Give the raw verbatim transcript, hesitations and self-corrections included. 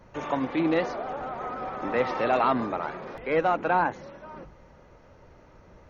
sus confines desde la Alhambra. Queda atrás